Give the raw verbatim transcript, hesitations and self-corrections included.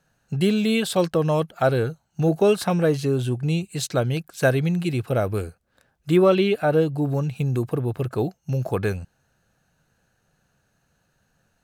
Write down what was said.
दिल्ली सल्तनत आरो मुगल साम्रायजो जुगनि इस्लामिक जारिमिनगिरिफोराबो दिवाली आरो गुबुन हिन्दु फोरबोफोरखौ मुंख'दों।